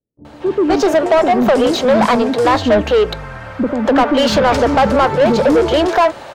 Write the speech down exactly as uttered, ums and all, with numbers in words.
which is important for regional and international trade. The completion of the Padma Bridge is a dream come